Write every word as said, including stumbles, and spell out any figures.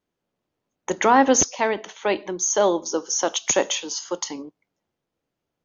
The drivers carried the freight themselves over such treacherous footing.